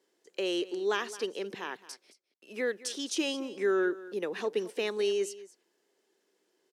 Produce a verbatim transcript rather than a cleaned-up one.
a lasting impact. You're teaching, you're, you know, helping families